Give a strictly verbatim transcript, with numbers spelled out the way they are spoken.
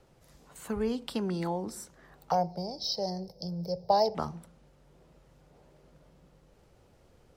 Three camels are mentioned in the Bible.